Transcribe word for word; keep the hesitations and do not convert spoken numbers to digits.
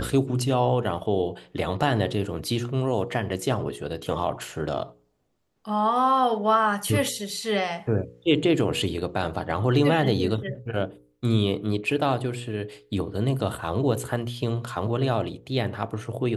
黑胡椒，然后凉拌的这种鸡胸肉蘸着酱，我觉得挺好吃的。哦，哇，确实是哎，对，这这种是一个办法。然后另确实外的一个就确实，是你你知道，就是有的那个韩国餐厅、韩国料理店，它不是会有。